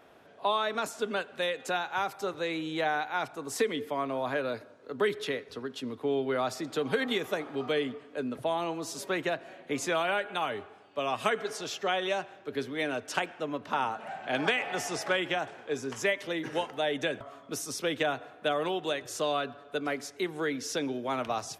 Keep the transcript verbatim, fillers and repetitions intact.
I must admit that uh, after the uh, after the semi-final, I had a, a brief chat to Richie McCaw where I said to him, who do you think will be in the final, Mister Speaker? He said, I don't know, but I hope it's Australia because we're going to take them apart. And that, Mister Speaker, is exactly what they did. Mister Speaker, they're an All Blacks side that makes every single one of us